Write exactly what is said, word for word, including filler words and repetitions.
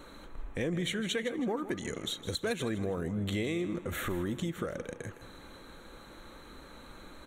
And be sure to check out more videos, especially more Game Freaky Friday.